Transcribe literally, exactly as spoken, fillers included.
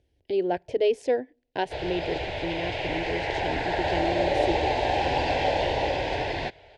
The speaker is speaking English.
Any luck today, sir? Asked the Major, picking up the Major's chin and beginning the soup.